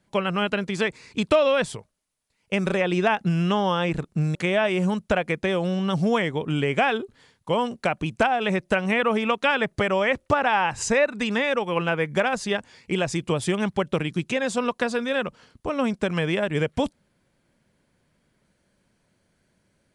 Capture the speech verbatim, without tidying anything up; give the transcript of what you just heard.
con las nueve treinta y seis y todo eso. En realidad no hay, que hay es un traqueteo, un juego legal con capitales extranjeros y locales, pero es para hacer dinero con la desgracia y la situación en Puerto Rico. ¿Y quiénes son los que hacen dinero? Pues los intermediarios. Después